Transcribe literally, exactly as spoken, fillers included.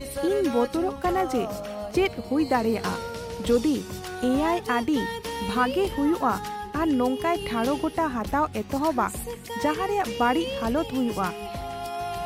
ᱤᱧ ᱵᱚᱛᱚᱨᱚᱜ ᱠᱟᱱᱟ ᱡᱮ ᱪᱮᱫ ᱦᱩᱭ ᱫᱟᱲᱮᱭᱟᱜᱼᱟ ᱡᱩᱫᱤ ᱮ ᱟᱭ ᱟᱹᱰᱤ ᱵᱷᱟᱜᱮ ᱦᱩᱭᱩᱜᱼᱟ ᱟᱨ ᱱᱚᱝᱠᱟᱭ ᱴᱷᱟᱲᱚ ᱜᱚᱴᱟ ᱦᱟᱛᱟᱣ ᱮᱛᱚᱦᱚᱵᱟ ᱡᱟᱦᱟᱸ ᱨᱮᱭᱟᱜ ᱵᱟᱹᱲᱤᱡ ᱦᱟᱞᱚᱛ ᱦᱩᱭᱩᱜᱼᱟ ᱾